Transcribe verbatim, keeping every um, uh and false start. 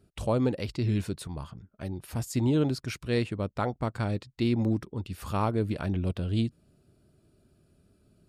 Träumen echte Hilfe zu machen. Ein faszinierendes Gespräch über Dankbarkeit, Demut und die Frage, wie eine Lotterie